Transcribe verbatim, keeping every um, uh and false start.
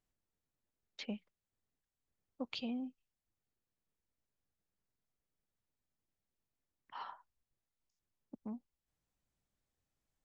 Sí. Ok. Ujú.